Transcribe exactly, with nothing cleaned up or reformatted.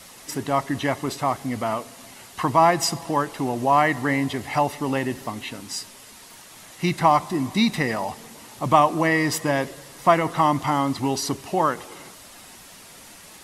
that Doctor Jeff was talking about provide support to a wide range of health-related functions. He talked in detail about ways that phytocompounds will support